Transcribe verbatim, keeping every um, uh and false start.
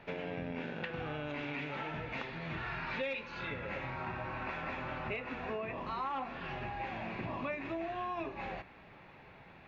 Gente, esse foi... Ah, mais um!